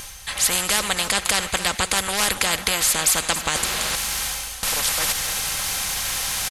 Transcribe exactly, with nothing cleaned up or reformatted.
sehingga meningkatkan pendapatan warga desa setempat. Prospek